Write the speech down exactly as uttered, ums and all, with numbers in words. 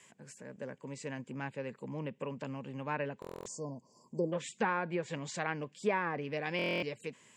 della Commissione Antimafia del Comune, pronta a non rinnovare la concessione dello stadio se non saranno chiari veramente gli effetti